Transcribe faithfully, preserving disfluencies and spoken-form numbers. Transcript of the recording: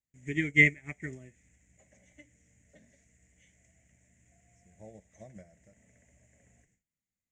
Video game afterlife. It's the Hall of Combat.